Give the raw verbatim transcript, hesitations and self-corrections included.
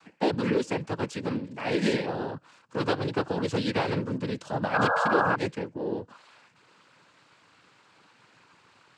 물류센터가 지금 난리예요. 그러다 보니까 거기서 일하는 분들이 더 많이 필요하게 되고